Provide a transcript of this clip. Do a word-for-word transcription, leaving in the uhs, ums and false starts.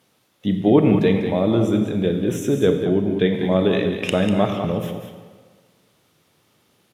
Die Bodendenkmale sind in der Liste der Bodendenkmale in Kleinmachnow